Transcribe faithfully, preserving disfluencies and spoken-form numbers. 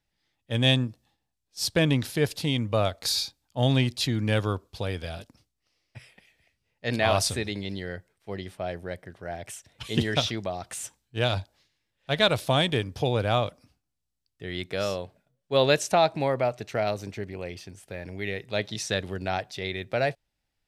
and then spending fifteen bucks only to never play that. And now awesome. It's sitting in your forty-five record racks in yeah. your shoebox. Yeah. I got to find it and pull it out. There you go. Well, let's talk more about the trials and tribulations then. We, like you said, we're not jaded, but I,